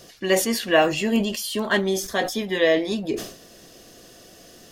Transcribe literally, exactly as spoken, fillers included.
Placé sous la juridiction administrative de la Ligue.